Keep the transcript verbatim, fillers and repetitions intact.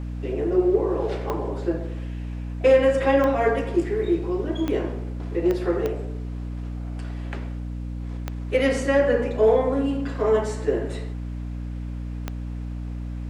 thing in the world almost. And, and it's kind of hard to keep your equilibrium. It is for me. It is said that the only constant